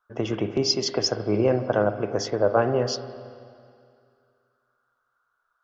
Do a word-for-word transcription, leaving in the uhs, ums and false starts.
Mateix orificis que servirien per a l'aplicació de banyes.